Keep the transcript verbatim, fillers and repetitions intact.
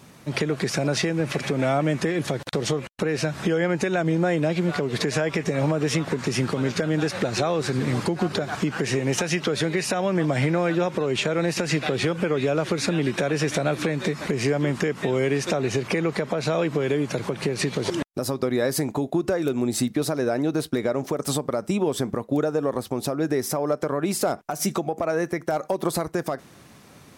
Que lo que están haciendo, afortunadamente, el factor sorpresa y obviamente la misma dinámica, porque usted sabe que tenemos más de cincuenta y cinco mil también desplazados en, en Cúcuta y pues en esta situación que estamos, me imagino ellos aprovecharon esta situación, pero ya las fuerzas militares están al frente precisamente de poder establecer qué es lo que ha pasado y poder evitar cualquier situación. Las autoridades en Cúcuta y los municipios aledaños desplegaron fuertes operativos en procura de los responsables de esta ola terrorista, así como para detectar otros artefactos.